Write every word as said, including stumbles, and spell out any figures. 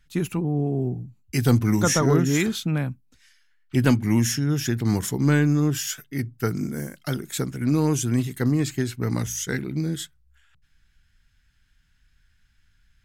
του ήταν πλούσιος, καταγωγής, ναι. Ήταν πλούσιος, ήταν μορφωμένος, ήταν ε, Αλεξανδρινός, δεν είχε καμία σχέση με εμάς τους Έλληνες.